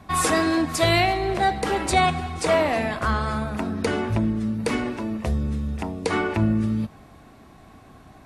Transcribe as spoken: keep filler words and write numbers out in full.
Turn the projector on.